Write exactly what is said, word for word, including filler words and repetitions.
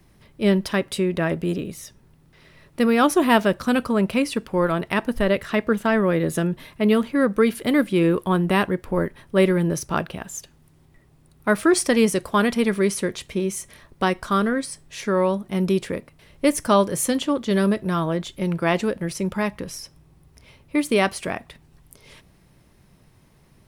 in type two diabetes. Then we also have a clinical and case report on apathetic hyperthyroidism, and you'll hear a brief interview on that report later in this podcast. Our first study is a quantitative research piece by Connors, Scherl, and Dietrich. It's called Essential Genomic Knowledge in Graduate Nursing Practice. Here's the abstract.